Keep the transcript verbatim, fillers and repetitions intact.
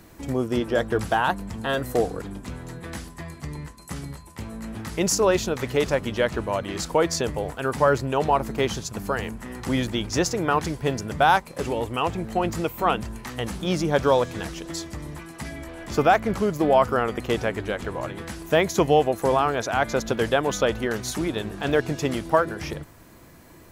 to move the ejector back and forward. Installation of the K-Tech ejector body is quite simple and requires no modifications to the frame. We use the existing mounting pins in the back, as well as mounting points in the front, and easy hydraulic connections. So that concludes the walk around of the K-Tech ejector body. Thanks to Volvo for allowing us access to their demo site here in Sweden and their continued partnership.